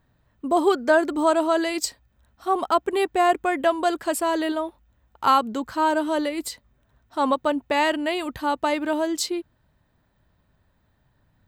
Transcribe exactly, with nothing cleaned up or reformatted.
बहुत दर्द भऽ रहल अछि। हम अपने पैर पर डंबल खसा लेलहुँ, आब दुखा रहल अछि। हम अपन पैर नहि उठा पाबि रहल छी।